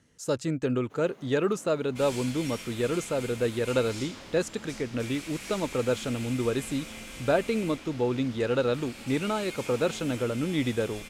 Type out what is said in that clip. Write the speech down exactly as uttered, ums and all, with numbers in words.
ಸಚಿನ್ ತೆಂಡೂಲ್ಕರ್ ಎರಡು ಸಾವಿರದ ಒಂದು ಮತ್ತು ಎರಡು ಸಾವಿರದ ಎರಡರಲ್ಲಿ ಟೆಸ್ಟ್ ಕ್ರಿಕೆಟ್ನಲ್ಲಿ ಉತ್ತಮ ಪ್ರದರ್ಶನ ಮುಂದುವರಿಸಿ, ಬ್ಯಾಟಿಂಗ್ ಮತ್ತು ಬೌಲಿಂಗ್ ಎರಡರಲ್ಲೂ ನಿರ್ಣಾಯಕ ಪ್ರದರ್ಶನಗಳನ್ನು ನೀಡಿದರು.